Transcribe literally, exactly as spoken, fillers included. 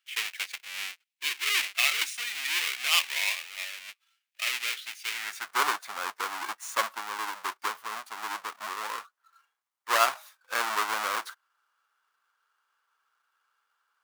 sure we try something new. It, it, honestly, you are not wrong. Um, I was actually saying this at dinner tonight that it's something a little bit different, a little bit more breath, and we're gonna.